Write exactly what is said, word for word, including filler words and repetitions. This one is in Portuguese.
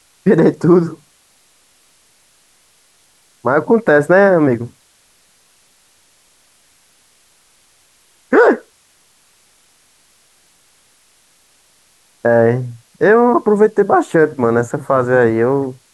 Perder tudo. Mas acontece, né, amigo? É. Eu aproveitei bastante, mano, essa fase aí. Eu